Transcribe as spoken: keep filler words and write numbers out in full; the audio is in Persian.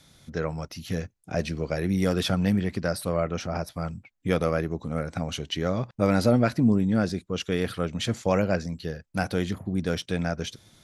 دراماتیک عجیب و غریبی. یادش هم نمیره که دستاورداشو حتما یادآوری بکنه برای تماشاچی‌ها و به نظرم وقتی مورینیو از یک باشگاه اخراج میشه، فارغ از اینکه نتایج خوبی داشته نداشته